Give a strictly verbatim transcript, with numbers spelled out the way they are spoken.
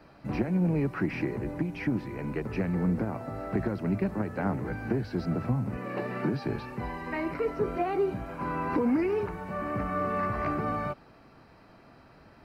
Genuinely appreciated. Be choosy and get Genuine Bell. Because when you get right down to it, this isn't the phone. This is. Merry Christmas, Daddy. For me?